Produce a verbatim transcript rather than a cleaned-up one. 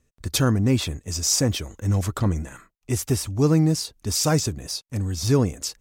Determination is essential in overcoming them. It's this willingness, decisiveness, and resilience